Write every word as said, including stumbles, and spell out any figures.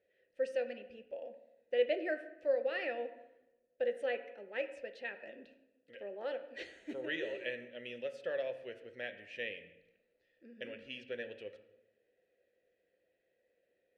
for so many people that have been here for a while, but it's like a light switch happened for a lot of them. For real. And I mean, let's start off with, with Matt Duchene mm-hmm. and what he's been able to